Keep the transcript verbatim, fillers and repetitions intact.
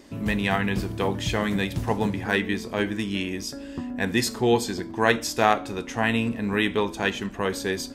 many owners of dogs showing these problem behaviours over the years, and this course is a great start to the training and rehabilitation process